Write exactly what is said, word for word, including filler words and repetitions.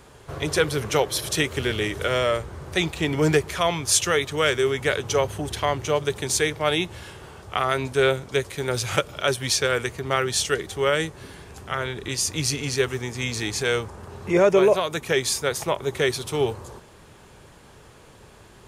In terms of jobs particularly, uh, thinking when they come straight away they will get a job, full-time job, they can save money, and uh, they can, as, as we said, they can marry straight away, and it's easy, easy, everything's easy. So you heard a lot. That's not the case. That's not the case at all.